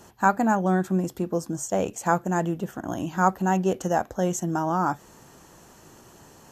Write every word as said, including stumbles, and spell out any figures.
How can I learn from these people's mistakes? How can I do differently? How can I get to that place in my life